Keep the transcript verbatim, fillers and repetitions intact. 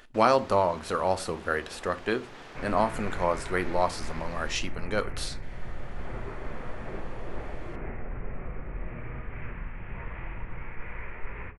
Wild dogs are also very destructive and often cause great losses among our sheep and goats.